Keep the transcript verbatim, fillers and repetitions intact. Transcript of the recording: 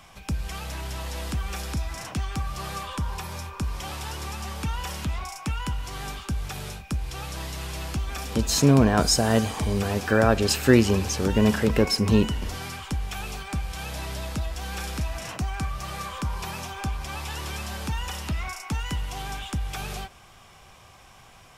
It's snowing outside and my garage is freezing, so we're gonna crank up some heat.